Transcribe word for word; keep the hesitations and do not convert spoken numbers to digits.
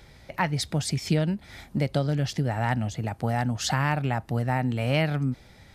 a disposición de todos los ciudadanos y la puedan usar, la puedan leer.